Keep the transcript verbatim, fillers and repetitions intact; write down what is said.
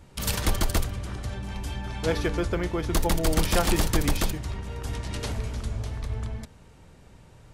Last of Us também conhecido como Uncharted Triste.